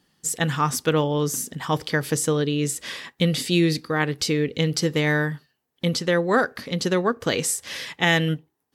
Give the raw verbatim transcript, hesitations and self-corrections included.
and hospitals and healthcare facilities infuse gratitude into their into their work, into their workplace. And